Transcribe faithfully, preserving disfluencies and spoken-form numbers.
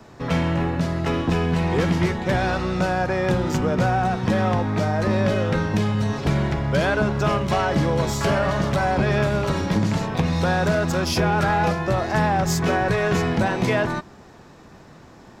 If you can, that is, without help, that is, better done by yourself, that is, better to shut out the ass, that is, than get